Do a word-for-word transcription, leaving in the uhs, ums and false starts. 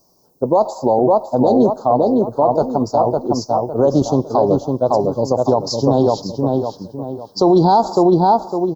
The blood flow, blood flow and then you come, and then you the blood that comes out that comes out reddish in color. That's because of the oxygenation. So we have, so we have, so we.